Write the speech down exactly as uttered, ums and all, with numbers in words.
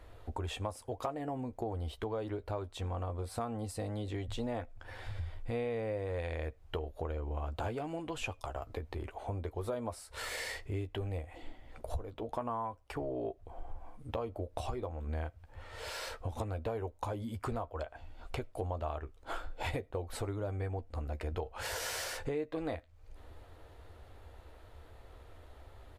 お送りします。お金の向こうに人がいる、田内学さん、にせんにじゅういちねん。えー、っと、これはダイヤモンド社から出ている本でございます。えーっとね、これどうかな、今日、だいごかいだもんね。わかんない。だいろっかい行くな、これ。結構まだある。えーっと、それぐらいメモったんだけど。えーっとね、